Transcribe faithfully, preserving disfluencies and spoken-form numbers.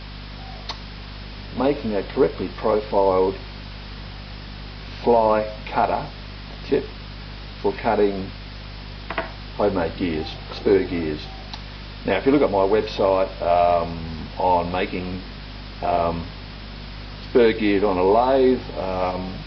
making a correctly profiled fly cutter tip for cutting homemade gears, spur gears. Now if you look at my website um, on making um, spur gears on a lathe, um,